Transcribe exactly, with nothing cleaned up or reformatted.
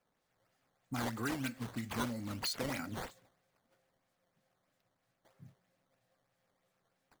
My agreement with the gentleman stands.